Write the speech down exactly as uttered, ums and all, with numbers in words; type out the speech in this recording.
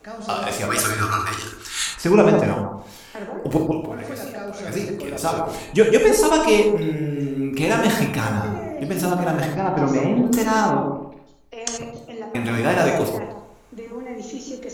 Ah, decía, ¿habéis oído hablar de ella? Seguramente no. ¿Perdón? Pues, pues, pues, es decir, quién sabe. Yo, yo pensaba que, mmm, que era mexicana. Yo pensaba que era mexicana, pero me he enterado. En realidad era de Cozumel. De un edificio que